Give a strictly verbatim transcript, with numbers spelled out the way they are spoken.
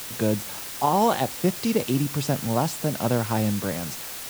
goods, all at fifty to eighty percent less than other high-end brands.